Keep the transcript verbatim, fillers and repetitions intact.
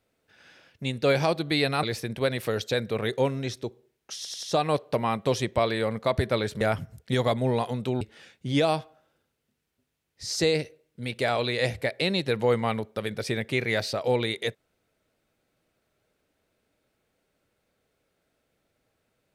niin toi How to be an Analyst in twenty-first Century onnistui sanottamaan tosi paljon kapitalismia, joka mulla on tullut, ja se, mikä oli ehkä eniten voimaannuttavinta siinä kirjassa, oli, että